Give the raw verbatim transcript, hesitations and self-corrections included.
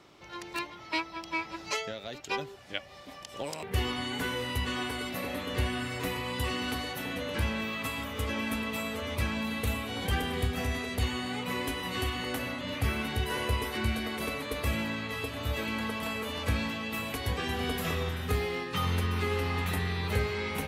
Ja, reicht, oder? Ja. Oh.